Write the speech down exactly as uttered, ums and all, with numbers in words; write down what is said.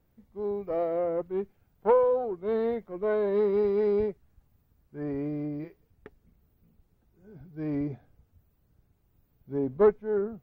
Derby, Paul Nicolay, the the the butcher